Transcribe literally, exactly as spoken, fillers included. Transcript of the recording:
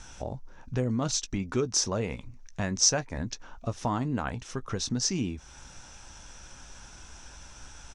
There must be good sleighing, and second, a fine night for Christmas Eve.